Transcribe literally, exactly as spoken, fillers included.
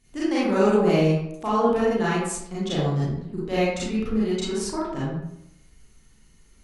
Then they rode away, followed by the knights and gentlemen, who begged to be permitted to escort them.